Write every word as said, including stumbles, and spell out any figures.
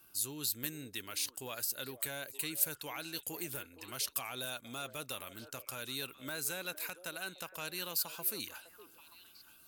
زوز من دمشق، وأسألك كيف تعلق إذن دمشق على ما بدر من تقارير ما زالت حتى الآن تقارير صحفية؟